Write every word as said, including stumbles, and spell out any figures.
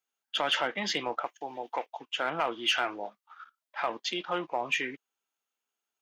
在財經事務及庫務局局長劉怡翔和投資推廣署